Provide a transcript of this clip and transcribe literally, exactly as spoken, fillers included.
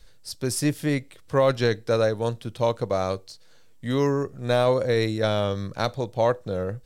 specific project that I want to talk about. You're now a um, Apple partner.